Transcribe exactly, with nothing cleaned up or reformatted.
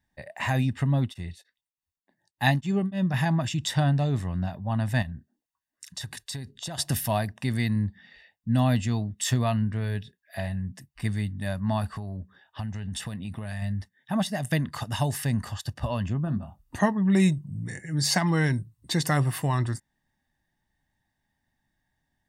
how you promoted, and you remember how much you turned over on that one event to to justify giving Nigel two hundred and giving uh, Michael one hundred twenty grand. How much did that event, the whole thing, cost to put on? Do you remember? Probably it was somewhere just over four hundred.